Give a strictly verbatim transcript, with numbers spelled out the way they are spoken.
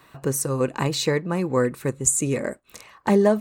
episode, I shared my word for this year. I love